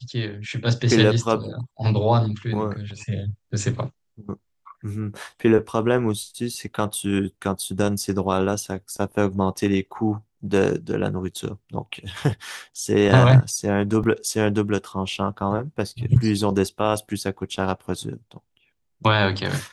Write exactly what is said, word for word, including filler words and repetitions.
compliqué. Je suis pas Puis le spécialiste prob- euh, en droit non plus, ouais. donc euh, je sais, je sais pas. Ouais. Mhm. Puis le problème aussi, c'est quand tu quand tu donnes ces droits-là, ça, ça fait augmenter les coûts de, de la nourriture. Donc c'est Ah euh, ouais. c'est un double c'est un double tranchant quand même parce que plus ils ont d'espace, plus ça coûte cher à produire. Donc Ouais, ok, ouais.